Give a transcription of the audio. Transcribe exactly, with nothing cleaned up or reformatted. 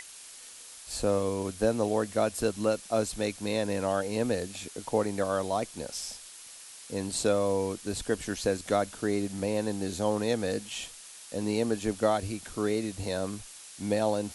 So then the Lord God said, let us make man in our image according to our likeness. And so the scripture says God created man in his own image. In the image of God he created him, male and